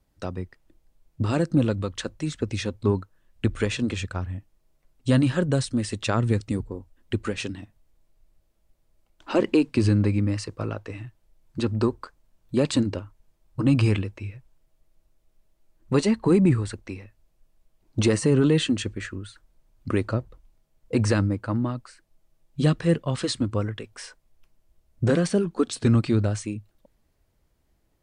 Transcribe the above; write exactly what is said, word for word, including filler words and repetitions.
मुताबिक भारत में लगभग छत्तीस प्रतिशत लोग डिप्रेशन के शिकार हैं, यानी हर दस में से चार व्यक्तियों को डिप्रेशन है। हर एक की जिंदगी में ऐसे पल आते हैं जब दुख या चिंता उन्हें घेर लेती है। वजह कोई भी हो सकती है, जैसे रिलेशनशिप इश्यूज, ब्रेकअप, एग्जाम में कम मार्क्स या फिर ऑफिस में पॉलिटिक्स। दरअसल कुछ दिनों की उदासी